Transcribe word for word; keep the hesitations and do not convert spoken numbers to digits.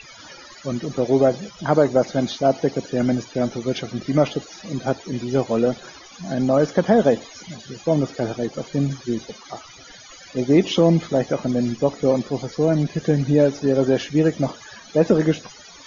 Und unter Robert Habeck war Sven Staatssekretär im Ministerium für Wirtschaft und Klimaschutz und hat in dieser Rolle ein neues Kartellrecht, die Reform des Kartellrechts, auf den Weg gebracht. Ihr seht schon, vielleicht auch in den Doktor- und Professorentiteln hier, es wäre sehr schwierig, noch bessere Gespräche